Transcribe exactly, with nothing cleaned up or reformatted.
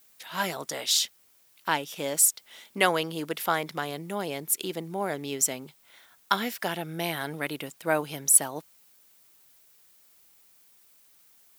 "Childish," I hissed, knowing he would find my annoyance even more amusing. "I've got a man ready to throw himself